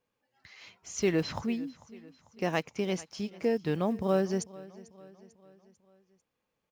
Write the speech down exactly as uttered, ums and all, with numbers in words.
C'est le fruit caractéristique de nombreuses